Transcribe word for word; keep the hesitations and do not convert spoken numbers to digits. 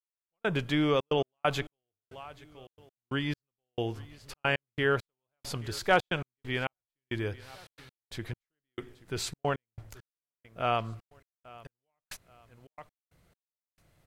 I wanted to do a little logical, logical, reasonable time here. So we'll have some discussion, give you an opportunity to, to contribute this morning. Um, and walk, and walk